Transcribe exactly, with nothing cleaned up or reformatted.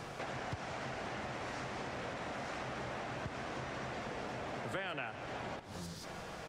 Werner.